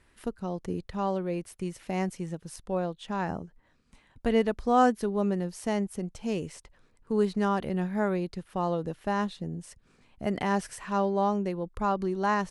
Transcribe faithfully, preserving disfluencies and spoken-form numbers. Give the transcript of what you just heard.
difficulty tolerates these fancies of a spoiled child, but it applauds a woman of sense and taste who is not in a hurry to follow the fashions, and asks how long they will probably last